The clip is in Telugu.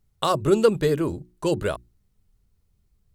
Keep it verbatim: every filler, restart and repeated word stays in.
ఆ బృందం పేరు కోబ్రా.